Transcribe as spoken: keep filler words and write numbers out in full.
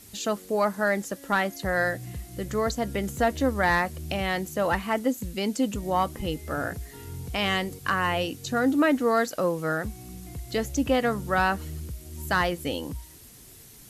for her and surprised her. The drawers had been such a wreck, and so I had this vintage wallpaper, and I turned my drawers over just to get a rough sizing.